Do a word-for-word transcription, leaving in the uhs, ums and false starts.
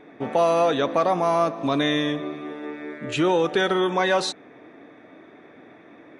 उपाय परमात्मने ज्योतिर्मय